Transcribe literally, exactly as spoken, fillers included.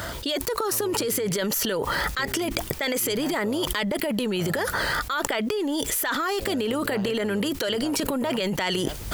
ఎత్తు కోసం చేసే జంప్స్లో అథ్లెట్ తన శరీరాన్ని అడ్డకడ్డీ మీదుగా ఆ కడ్డీని సహాయక నిలువు కడ్డీల నుండి తొలగించకుండా గెంతాలి.